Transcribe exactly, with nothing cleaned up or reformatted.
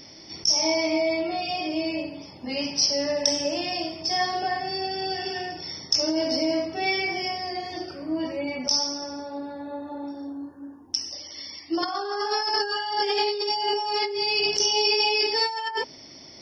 ऐ मेरे बिछड़े चमन तुझ पे दिल कुर्बान, मांगा दिल मन की